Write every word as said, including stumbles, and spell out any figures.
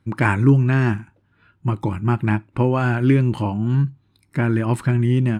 การล่วงหน้ามาก่อนมากนักเพราะว่าเรื่องของการเลย์ออฟครั้งนี้เนี่ย